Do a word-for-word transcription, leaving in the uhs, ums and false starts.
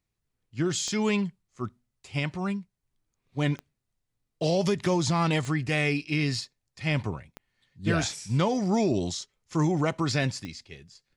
You're suing for tampering when all that goes on every day is tampering. There's yes. no rules for who represents these kids.